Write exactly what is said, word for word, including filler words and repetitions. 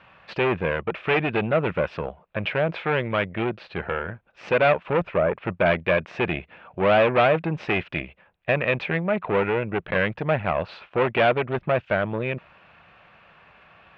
stay there, but freighted another vessel, and transferring my goods to her, set out forthright for Baghdad city, where I arrived in safety, and entering my quarter and repairing to my house, foregathered with my family and